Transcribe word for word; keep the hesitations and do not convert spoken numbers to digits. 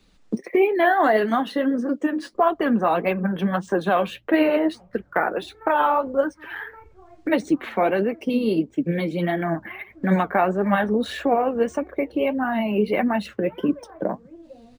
Sim, não, é nós sermos atentos que lá temos alguém para nos massajar os pés, trocar as fraldas, mas tipo fora daqui, tipo, imagina num- numa casa mais luxuosa, só porque aqui é mais, é mais fraquito, pronto.